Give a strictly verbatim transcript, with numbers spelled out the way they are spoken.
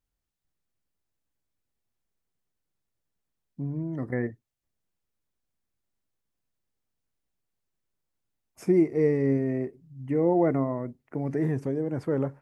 Mm, ok. Sí, eh, yo, bueno, como te dije, soy de Venezuela